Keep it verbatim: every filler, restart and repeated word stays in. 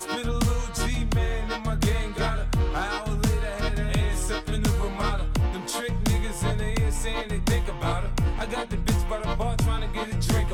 Spit a little G, man, and my gang got her. An hour later, had her ass up in the Ramada. Them trick niggas in the ear saying they think about her. I got the bitch by the bar trying to get a drink.